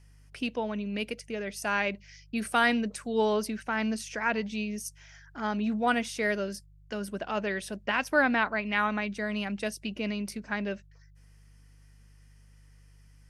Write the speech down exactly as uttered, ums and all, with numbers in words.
people, when you make it to the other side, you find the tools, you find the strategies, um, you want to share those those with others. So that's where I'm at right now in my journey. I'm just beginning to kind of